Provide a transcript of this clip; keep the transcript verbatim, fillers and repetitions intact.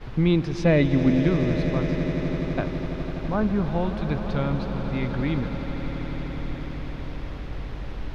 mean to say you would lose, but uh, mind you hold to the terms of the agreement.